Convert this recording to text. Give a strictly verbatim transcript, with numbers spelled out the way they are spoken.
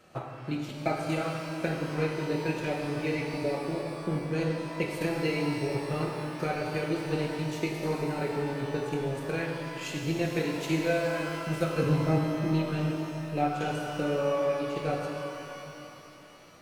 Licitația pentru proiectul de trecere a frontierei cu Bacul, un proiect extrem de important, care ar fi adus beneficii extraordinare comunității noastre și, din nefericire, nu s-a prezentat nimeni la această licitație.